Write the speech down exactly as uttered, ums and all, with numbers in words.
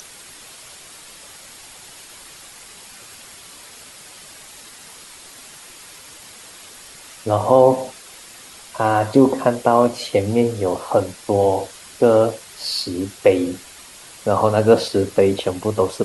然后他就看到前面有很多个石碑，然后那个石碑全部都是